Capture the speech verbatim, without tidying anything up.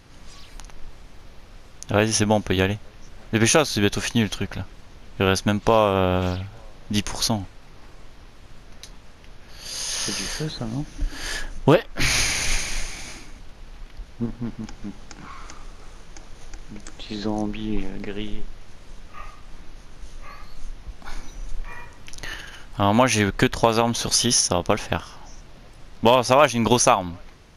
Vas-y, c'est bon, on peut y aller. Dépêche-toi, c'est bientôt fini le truc là. Il reste même pas euh, dix pour cent. C'est du feu ça, non? Ouais. Petit zombie euh, grillé. Alors moi j'ai que trois armes sur six, ça va pas le faire. Bon ça va, j'ai une grosse arme.